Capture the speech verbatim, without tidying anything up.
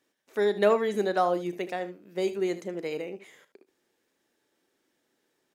For no reason at all, you think I'm vaguely intimidating.